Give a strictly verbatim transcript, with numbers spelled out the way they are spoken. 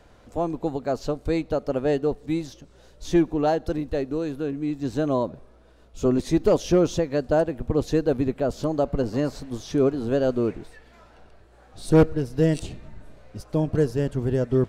Conforme convocação feita através do ofício circular trinta e dois, dois mil e dezenove. Solicito ao senhor secretário que proceda à verificação da presença dos senhores vereadores. Senhor presidente, estão presentes o vereador